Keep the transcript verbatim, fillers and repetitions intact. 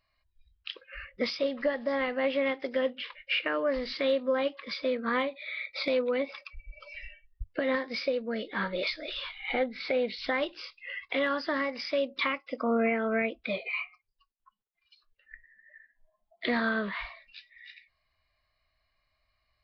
The same gun that I measured at the gun show was the same length, the same height, same width, but not the same weight, obviously. Had the same sights, and also had the same tactical rail right there. Um,